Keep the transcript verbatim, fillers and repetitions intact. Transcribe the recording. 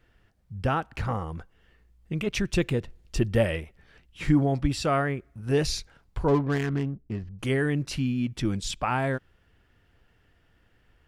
dot com and get your ticket today. You won't be sorry. This programming is guaranteed to inspire